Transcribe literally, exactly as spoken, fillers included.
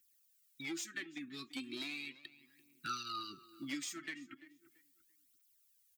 you shouldn't be working late. Uh, you shouldn't